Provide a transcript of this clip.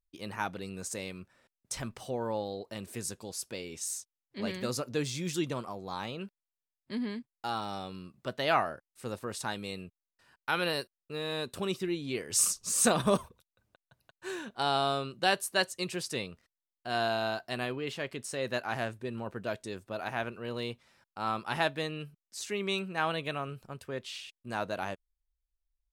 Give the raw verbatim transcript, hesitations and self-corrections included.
inhabiting the same temporal and physical space. Mm-hmm. Like those are, those usually don't align. Mm-hmm. Um, but they are for the first time in I'm gonna uh, twenty-three years. So um, that's that's interesting. Uh, and I wish I could say that I have been more productive, but I haven't really. Um, I have been streaming now and again on, on Twitch now that I have